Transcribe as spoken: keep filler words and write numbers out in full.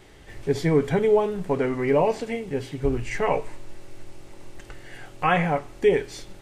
is equal to twenty-one. For the velocity is equal to twelve. I have this